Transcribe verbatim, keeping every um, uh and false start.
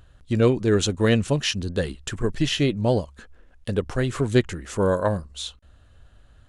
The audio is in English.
You know, there is a grand function today to propitiate Moloch and to pray for victory for our arms.